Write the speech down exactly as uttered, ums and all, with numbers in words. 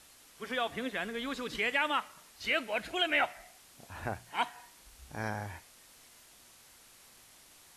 不是要评选那个优秀企业家吗？结果出来没有？啊？哎，